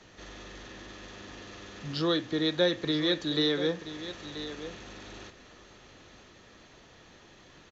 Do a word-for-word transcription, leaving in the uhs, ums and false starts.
джой передай привет леве